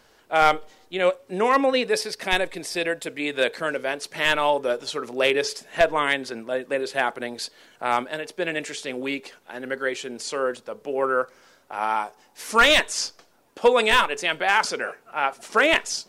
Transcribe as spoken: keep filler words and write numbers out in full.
Um, you know, normally this is kind of considered to be the current events panel, the, the sort of latest headlines and la- latest happenings. Um, and it's been an interesting week, an immigration surge at the border. Uh, France pulling out its ambassador. Uh, France